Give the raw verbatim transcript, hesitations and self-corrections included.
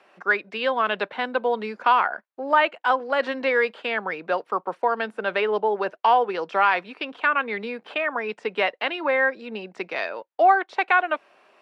Great deal on a dependable new car. Like a legendary Camry built for performance and available with all-wheel drive, you can count on your new Camry to get anywhere you need to go. Or check out an